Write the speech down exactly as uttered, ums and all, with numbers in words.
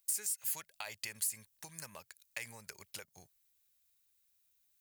Pulses food ꯑꯥꯏꯇꯦꯝꯁꯤꯡ ꯄꯨꯝꯅꯃꯛ ꯑꯩꯉꯣꯟꯗ ꯎꯠꯂꯛꯎ꯫